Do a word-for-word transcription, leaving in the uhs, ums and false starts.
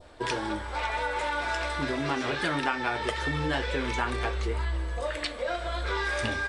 눈만 어쩌는 당 같지, 겁날 쩌는 당 같지.